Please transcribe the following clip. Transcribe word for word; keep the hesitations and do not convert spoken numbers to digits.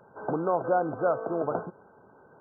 Mon organisation va